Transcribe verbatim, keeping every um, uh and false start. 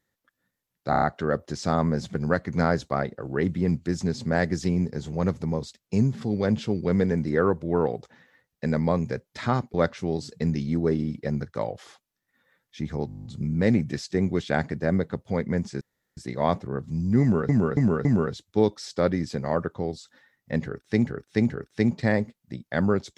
Doctor Ebtissam has been recognized by Arabian Business Magazine as one of the most influential women in the Arab world and among the top intellectuals in the U A E and the Gulf. She holds many distinguished academic appointments as the author of numerous, numerous, numerous books, studies, and articles, and her think, her think, her think tank, the Emirates